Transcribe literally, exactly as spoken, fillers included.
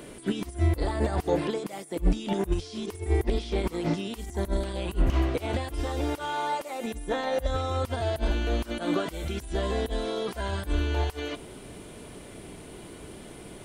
sweet. Lana for play, that's a deal with me shit. Mission to give time. And I thank God that it's all over. Thank God that it's all over.